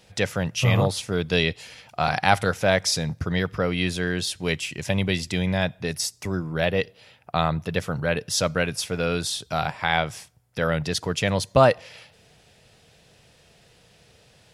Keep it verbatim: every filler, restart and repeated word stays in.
different channels uh-huh. for the uh, After Effects and Premiere Pro users, which if anybody's doing that, it's through Reddit. Um, the different Reddit subreddits for those uh, have their own Discord channels. But